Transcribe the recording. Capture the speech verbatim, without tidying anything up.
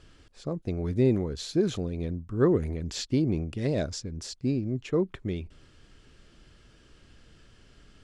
Something within was sizzling and brewing and steaming gas, and steam choked me.